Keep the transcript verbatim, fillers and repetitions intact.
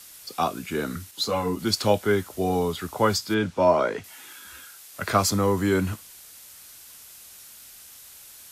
at the gym. So this topic was requested by a Casanovian.